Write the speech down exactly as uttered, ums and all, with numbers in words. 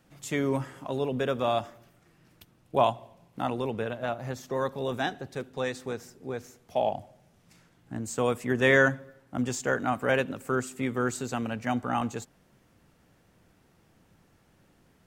to a little bit of a, well, not a little bit, a historical event that took place with, with Paul. And so if you're there, I'm just starting off right at the first few verses. I'm going to jump around just